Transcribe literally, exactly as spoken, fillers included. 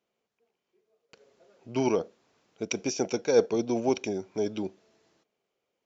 дура эта песня такая пойду водки найду